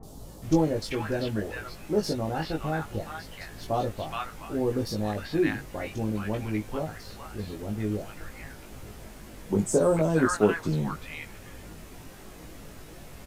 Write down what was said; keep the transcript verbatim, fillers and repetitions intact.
Join us for Venom Wars. Listen on Apple Podcasts, Spotify, or listen ad-free by joining Wondery Plus in the Wondery app. When Sarah and I was fourteen,